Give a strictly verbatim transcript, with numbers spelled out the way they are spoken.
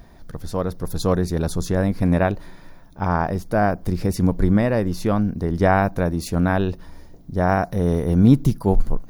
profesoras, profesores y a la sociedad en general a esta trigésimo primera edición del ya tradicional, ya eh, mítico, por,